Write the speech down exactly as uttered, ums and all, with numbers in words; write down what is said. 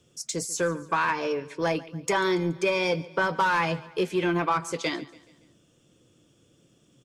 to survive, like done, dead, bye-bye, if you don't have oxygen.